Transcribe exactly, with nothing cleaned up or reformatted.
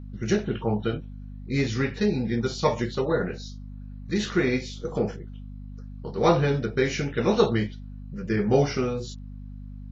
The projected content is retained in the subject's awareness. This creates a conflict. On the one hand, the patient cannot admit that the emotions